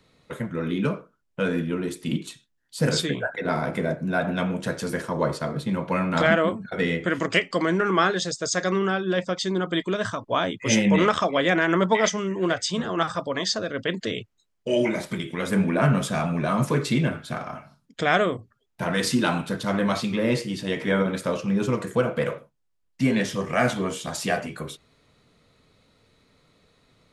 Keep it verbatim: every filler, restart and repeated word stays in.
Por ejemplo, Lilo, la de Lilo y Stitch, se Sí, respeta que la, que la, la- la muchacha es de Hawái, ¿sabes? Y no ponen una claro. película de Pero porque, como es normal, o sea, estás sacando una live action de una película de Hawái. Pues pon una N. hawaiana, no me pongas un- una china, una japonesa de repente. O las películas de Mulan, o sea, Mulan fue China, o sea, Claro, tal vez si la muchacha hable más inglés y se haya criado en Estados Unidos o lo que fuera, pero tiene esos rasgos asiáticos.